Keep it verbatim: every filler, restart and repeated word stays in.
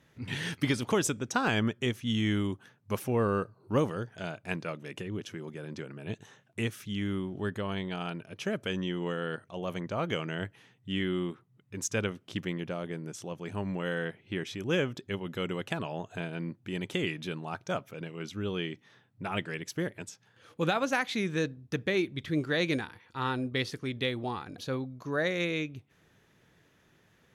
Because, of course, at the time, if you, before Rover uh, and Dog Vacay, which we will get into in a minute, if you were going on a trip and you were a loving dog owner, you, instead of keeping your dog in this lovely home where he or she lived, it would go to a kennel and be in a cage and locked up. And it was really not a great experience. Well, that was actually the debate between Greg and I on basically day one. So Greg